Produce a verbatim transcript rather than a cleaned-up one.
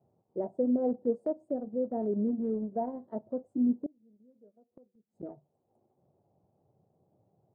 La femelle peut s'observer dans les milieux ouverts à proximité du lieu de reproduction.